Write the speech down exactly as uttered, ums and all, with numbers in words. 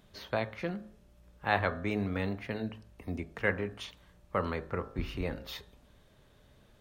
satisfaction, I have been mentioned in the credits for my proficiency.